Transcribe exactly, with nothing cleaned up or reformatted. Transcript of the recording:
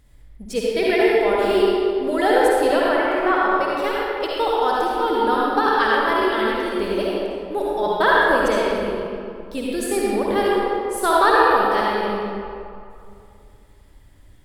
ଯେତେବେଳେ ବଢ଼େଇ ମୂଳରୁ ସ୍ଥିର କରିଥିବା ଅପେକ୍ଷା ଏକ ଅଧିକ ଲମ୍ବା ଆଲମାରୀ ଆଣିକି ଦେଲେ, ମୁଁ ଅବାକ୍ ହୋଇଯାଇଥିଲି, କିନ୍ତୁ ସେ ମୋଠାରୁ ସମାନ ଟଙ୍କା ନେଲେ।